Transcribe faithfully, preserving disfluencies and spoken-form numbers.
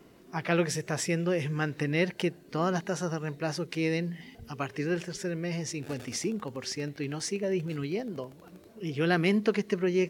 Acá lo que se está haciendo es mantener que todas las tasas de reemplazo queden a partir del tercer mes en cincuenta y cinco por ciento y no siga disminuyendo. Y yo lamento que este proyecto